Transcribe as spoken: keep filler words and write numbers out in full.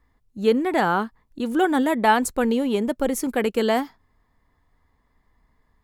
என்னடா இவ்ளோ நல்லா டான்ஸ் பண்ணியும் எந்த பரிசும் கிடைக்கல.